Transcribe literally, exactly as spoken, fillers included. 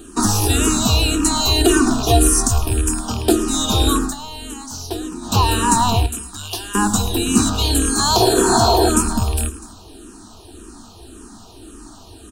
Saying that I'm just an old-fashioned guy, but I believe in love.